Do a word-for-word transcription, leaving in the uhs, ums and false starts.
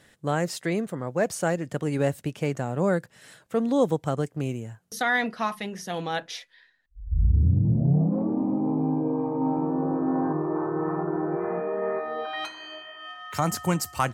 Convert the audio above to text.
Live stream from our website at W F P K dot org from Louisville Public Media. Sorry I'm coughing so much. Consequence Podcast.